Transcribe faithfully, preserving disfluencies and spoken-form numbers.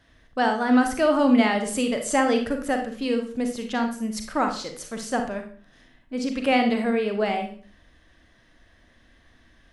Well, I must go home now to see that Sally cooks up a few of Mister Johnson's crotchets for supper. And she began to hurry away.